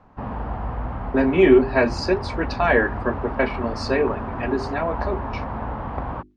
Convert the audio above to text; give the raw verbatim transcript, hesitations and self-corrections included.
Lemieux has since retired from professional sailing and is now a coach.